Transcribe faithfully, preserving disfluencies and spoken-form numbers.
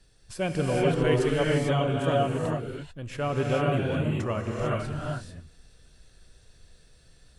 Sentinel was pacing up and down in front of the truck and shouted at anyone who tried to pass him.